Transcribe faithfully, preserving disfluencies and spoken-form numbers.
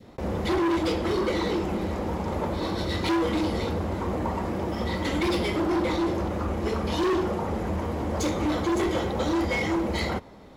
ทำอะไรไม่ได้ให้รู้ได้ยังไงรู้ได้ยังไงว่าไม่ได้เดี๋ยวนี้ฉันพร้อมที่จะกลับบ้านแล้ว